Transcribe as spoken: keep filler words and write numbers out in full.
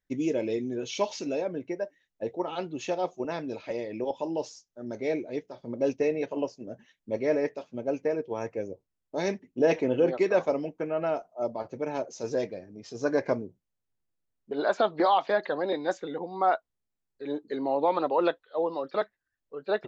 كبيره، لان الشخص اللي هيعمل كده هيكون عنده شغف ونهم للحياه، اللي هو خلص مجال هيفتح في مجال تاني، يخلص م- مجال هيفتح في مجال تالت وهكذا. فاهم؟ لكن غير هي كده فعلا فانا ممكن انا بعتبرها سذاجه، يعني سذاجه كامله. للاسف بيقع فيها كمان الناس اللي هم ال- الموضوع، ما انا بقول لك اول ما قلت لك قلت لك